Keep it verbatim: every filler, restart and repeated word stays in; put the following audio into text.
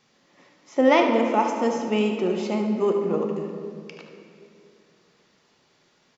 select the fastest way to Shenvood Road